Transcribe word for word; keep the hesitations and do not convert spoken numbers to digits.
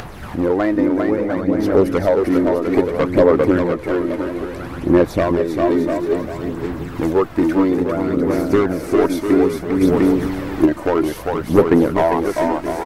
And you're landing, you're landing, landing. It's supposed to help you get the propeller turning. And that's how they the work between the third and fourth speed and of course ripping it off.